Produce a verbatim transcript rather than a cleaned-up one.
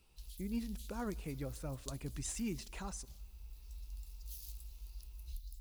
You needn't barricade yourself like a besieged castle.